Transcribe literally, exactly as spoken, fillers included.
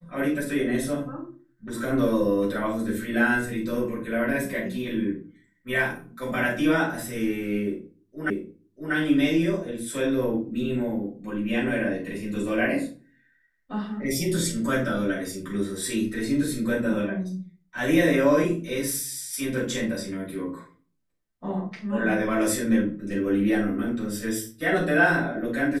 Ahorita estoy en eso, Ajá. buscando trabajos de freelancer y todo, porque la verdad es que aquí el, mira, comparativa, hace una- un año y medio el sueldo mínimo boliviano era de trescientos dólares, Ajá. trescientos cincuenta dólares incluso, sí, trescientos cincuenta dólares. Mm. A día de hoy es ciento ochenta si no me equivoco, Oh, qué por la mal. devaluación del, del boliviano, ¿no? Entonces ya no te da lo que antes